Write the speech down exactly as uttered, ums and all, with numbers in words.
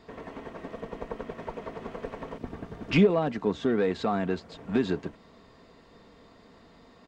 Geological Survey scientists visit the